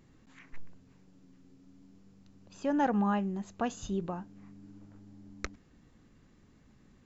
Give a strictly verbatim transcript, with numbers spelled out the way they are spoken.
все нормально спасибо